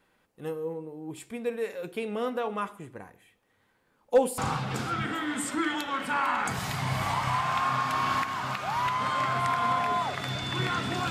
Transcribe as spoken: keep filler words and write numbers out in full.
O Spindler, quem manda é o Marcos Braz. Ou seja...